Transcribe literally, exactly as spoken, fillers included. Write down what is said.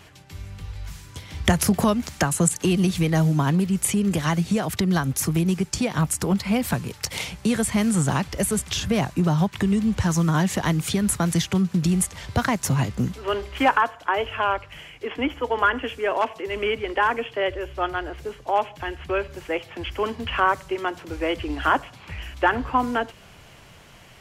Dazu kommt, dass es ähnlich wie in der Humanmedizin gerade hier auf dem Land zu wenige Tierärzte und Helfer gibt. Iris Hense sagt, es ist schwer, überhaupt genügend Personal für einen vierundzwanzig-Stunden-Dienst bereitzuhalten. So ein Tierarztalltag ist nicht so romantisch, wie er oft in den Medien dargestellt ist, sondern es ist oft ein zwölf bis sechzehn Stunden Tag, den man zu bewältigen hat. Dann kommen natürlich